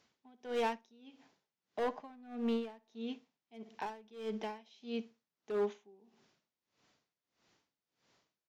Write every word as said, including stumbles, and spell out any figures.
motoyaki, okonomiyaki, and agedashi tofu.